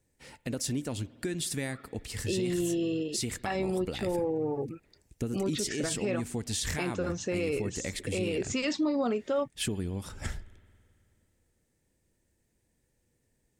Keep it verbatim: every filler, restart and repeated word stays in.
En dat ze niet als een kunstwerk op je gezicht y zichtbaar mogen blijven. Dat het iets is om je voor te schamen Entonces, en je voor te excuseren. Eh, sí es muy bonito. Sorry hoor.